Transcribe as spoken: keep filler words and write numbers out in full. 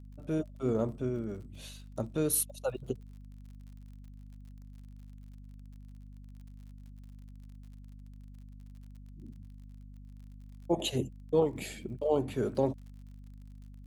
Un peu un peu un peu soft avec les OK, donc donc heu, donc